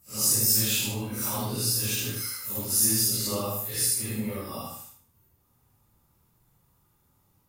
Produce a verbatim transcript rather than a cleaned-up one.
Das inzwischen wohl bekannteste Stück von The Sisters Love is Give Me Your Love.